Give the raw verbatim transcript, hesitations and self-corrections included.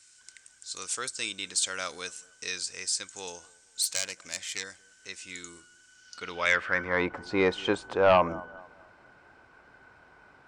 So the first thing you need to start out with is a simple static mesh here. If you go to wireframe here, you can see it's just um,